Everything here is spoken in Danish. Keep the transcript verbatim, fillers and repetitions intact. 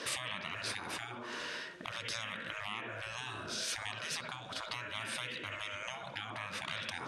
føler den er sig for, og det giver en meget bedre, som er lige så god som den, jeg fik af mine nu afdøde forældre.